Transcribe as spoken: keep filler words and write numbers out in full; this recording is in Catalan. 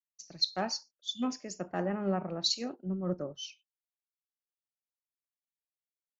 traspàs són els que es detallen en la relació número dos.